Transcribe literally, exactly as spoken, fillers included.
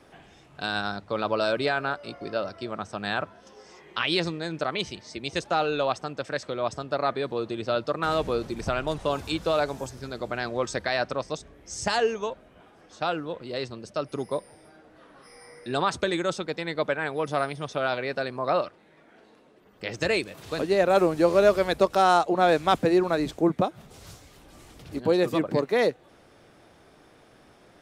uh, con la bola de Oriana. Y cuidado, aquí van a zonear. Ahí es donde entra Mizi. Si Mizi está lo bastante fresco y lo bastante rápido, puede utilizar el tornado, puede utilizar el monzón y toda la composición de Copenhagen Wall se cae a trozos, salvo, salvo, y ahí es donde está el truco, lo más peligroso que tiene Copenhagen Walls ahora mismo sobre la grieta del invocador, que es Draven. Cuenta. Oye, Rarun, yo creo que me toca una vez más pedir una disculpa. Y podéis decir, ¿por qué?